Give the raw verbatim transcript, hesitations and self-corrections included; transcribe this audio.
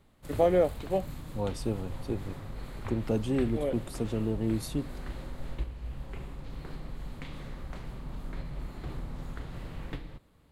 les valeurs, tu vois. Ouais, c'est vrai, c'est vrai. Comme tu as dit, le Ouais, truc, c'est-à-dire les réussites,